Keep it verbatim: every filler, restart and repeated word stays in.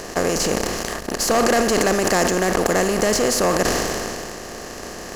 આવે છે. સો ગ્રામ જેટલા મેં કાજુના ટુકડા લીધા છે. સો ગ્રામ